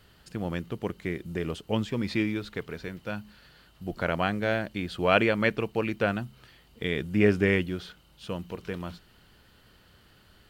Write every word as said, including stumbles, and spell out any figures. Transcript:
este momento, porque de los once homicidios que presenta Bucaramanga y su área metropolitana, eh, diez de ellos son por temas